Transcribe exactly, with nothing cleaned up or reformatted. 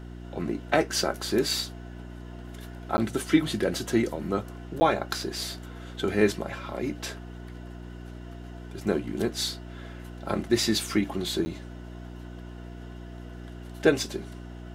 on the x-axis and the frequency density on the y-axis. So here's my height, there's no units, and this is frequency density.